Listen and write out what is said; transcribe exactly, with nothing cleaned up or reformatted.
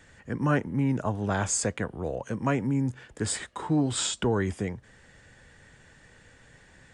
It might mean a last second role. It might mean this cool story thing.